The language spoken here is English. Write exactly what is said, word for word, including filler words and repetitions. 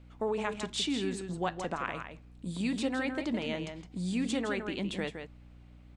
where we have to choose what to buy. You generate the demand, you generate the interest,